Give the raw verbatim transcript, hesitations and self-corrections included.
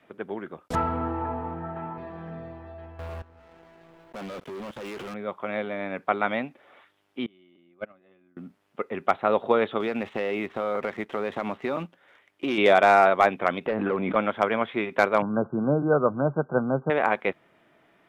de público. Cuando estuvimos allí reunidos con él en el Parlamento y bueno, el, el pasado jueves o viernes se hizo registro de esa moción y ahora va en trámite. Lo único no sabremos si tarda un mes y medio, dos meses, tres meses a que